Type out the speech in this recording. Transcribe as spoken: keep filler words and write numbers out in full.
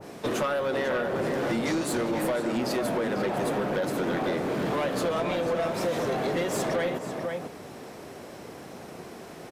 Trial and error, the user will find the easiest way to make this work best for their game. Right, so I mean what I'm saying is that it is strength, strength.